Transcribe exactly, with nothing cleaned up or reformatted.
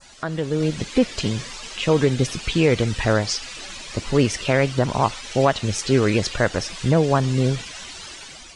Under Louis the fifteenth, children disappeared in Paris. The police carried them off for what mysterious purpose, no one knew.